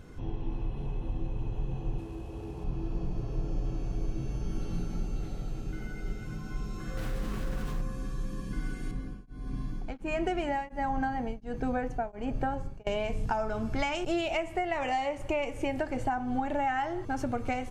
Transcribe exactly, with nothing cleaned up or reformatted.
El siguiente video es de uno de mis youtubers favoritos, que es Auronplay, y este la verdad es que siento que está muy real, no sé por qué,